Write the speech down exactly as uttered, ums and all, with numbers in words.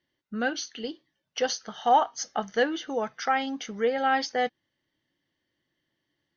Mostly just the hearts of those who are trying to realize their